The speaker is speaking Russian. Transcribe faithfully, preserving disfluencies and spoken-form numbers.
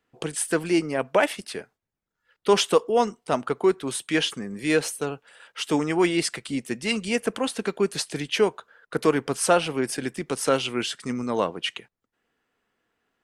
представление о Баффете, то, что он там какой-то успешный инвестор, что у него есть какие-то деньги, это просто какой-то старичок, который подсаживается, или ты подсаживаешься к нему на лавочке.